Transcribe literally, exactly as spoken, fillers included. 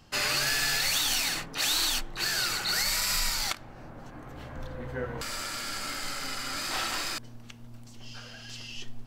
Be careful.